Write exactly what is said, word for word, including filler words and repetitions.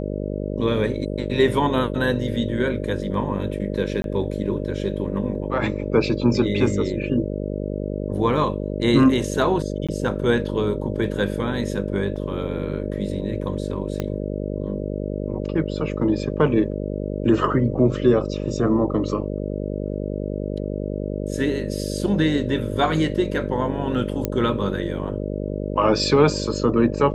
Ouais, ouais. Ils les vendent en individuel quasiment, hein. Tu t'achètes pas au kilo, tu achètes au nombre. Ouais, t'achètes une seule pièce, ça Et suffit. voilà. Et, Mm. et ça aussi, ça peut être euh, coupé très fin et ça peut être euh, cuisiné comme ça aussi. Mm. Ok, ça, je connaissais pas les, les fruits gonflés artificiellement comme ça. C'est, ce sont des, des variétés qu'apparemment on ne trouve que là-bas d'ailleurs, hein. Bah, c'est vrai, ça, ça doit être ça.